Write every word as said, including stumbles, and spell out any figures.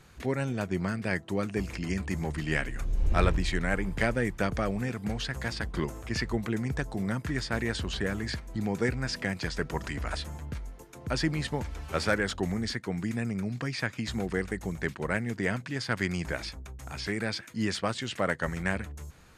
mejoran la demanda actual del cliente inmobiliario, al adicionar en cada etapa una hermosa casa club que se complementa con amplias áreas sociales y modernas canchas deportivas. Asimismo, las áreas comunes se combinan en un paisajismo verde contemporáneo de amplias avenidas, aceras y espacios para caminar,